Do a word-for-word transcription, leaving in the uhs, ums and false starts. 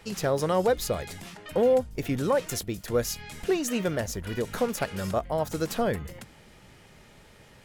details on our website. Or, if you'd like to speak to us, please leave a message with your contact number after the tone.